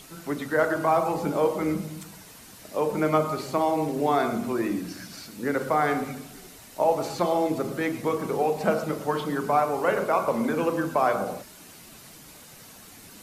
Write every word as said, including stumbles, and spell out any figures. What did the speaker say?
Would you grab your Bibles and open, open them up to Psalm one, please? You're going to find all the Psalms, a big book of the Old Testament portion of your Bible, right about the middle of your Bible.